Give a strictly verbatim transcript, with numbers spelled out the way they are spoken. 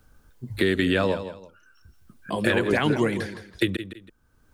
Gave a yellow. Oh, no, it was downgrade. It, it, it,